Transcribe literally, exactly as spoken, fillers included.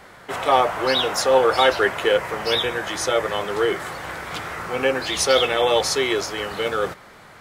Rooftop wind and solar hybrid kit from Wind Energy seven on the roof. Wind Energy seven L L C is the inventor of